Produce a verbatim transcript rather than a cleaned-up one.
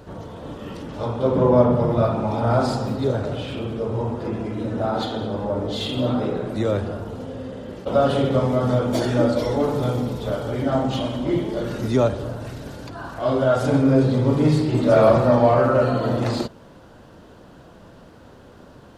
ভক্তপ্রবার প্রহ্লাদ মহারাজ শুদ্ধ ভক্তি বিভিন্ন দাসকে ভগবান সীমাতে সদাশিব গঙ্গাধর হরিদাস গোবর্ধন হরিনাম সংকীর্তন জয় all the assembled devotees, all the order devotees.